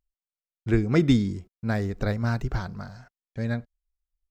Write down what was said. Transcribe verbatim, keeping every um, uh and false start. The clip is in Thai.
หรือไม่ดีในไตรมาสที่ผ่านมาเพราะฉะนั้น